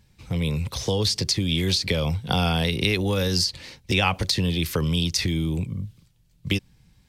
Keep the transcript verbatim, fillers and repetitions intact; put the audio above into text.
I mean, close to two years ago. Uh, it was the opportunity for me to be